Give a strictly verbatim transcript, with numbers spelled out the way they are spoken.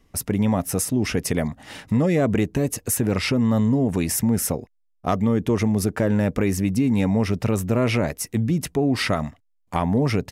восприниматься слушателем, но и обретать совершенно новый смысл. Одно и то же музыкальное произведение может раздражать, бить по ушам, а может